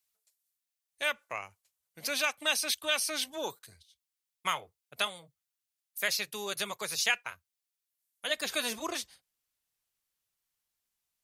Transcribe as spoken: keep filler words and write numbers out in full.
Epá, então já começas com essas bocas. Mau, então fecha tu a dizer uma coisa chata. Olha que as coisas burras